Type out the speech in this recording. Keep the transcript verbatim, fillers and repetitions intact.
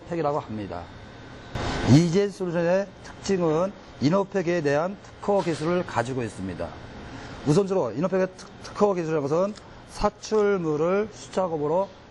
팩이라고 합니다. 이지에스 솔루션의 특징은 이노팩에 대한 특허 기술을 가지고 있습니다. 우선적으로 이노팩의 특허 기술이라는 것은 사출물을 수작업으로